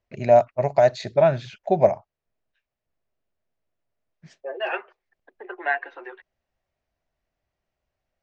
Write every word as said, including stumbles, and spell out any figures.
إلى رقعة شطرنج كبرى. نعم، أتفق معك صديقي.